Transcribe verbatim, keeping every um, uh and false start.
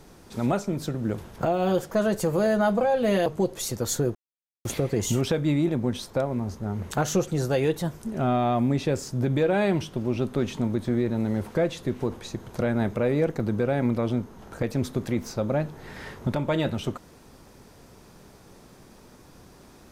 На Масленицу люблю. А, скажите, вы набрали подписи-то свои сто тысяч? Ну уж объявили, больше ста у нас, да. А что ж не сдаете? А, мы сейчас добираем, чтобы уже точно быть уверенными в качестве подписи, тройная проверка, добираем, мы должны, хотим сто тридцать собрать. Но там понятно, что